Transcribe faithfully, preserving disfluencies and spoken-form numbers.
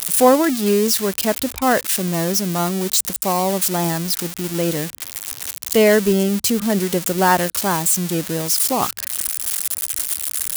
The forward ewes were kept apart from those among which the fall of lambs would be later, there being two hundred of the latter class in Gabriel's flock.